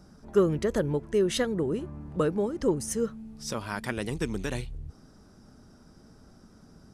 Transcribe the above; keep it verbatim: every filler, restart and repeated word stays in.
Cường trở thành mục tiêu săn đuổi bởi mối thù xưa. Sao Hà Khanh lại nhắn tin mình tới đây?